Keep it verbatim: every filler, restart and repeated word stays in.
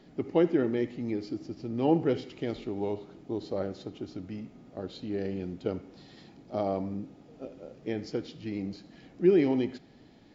The point they're making is it's, it's a known breast cancer loci, such as the B R C A and, um, um, uh, and such genes, really only